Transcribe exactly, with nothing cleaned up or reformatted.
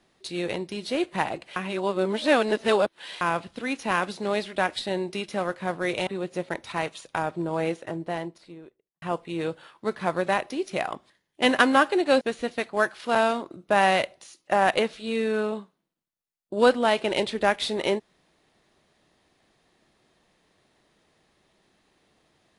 you in D J PEG. I have three tabs: noise reduction, detail recovery, and with different types of noise, and then to help you recover that detail. And I'm not going to go specific workflow, but uh, if you would like an introduction in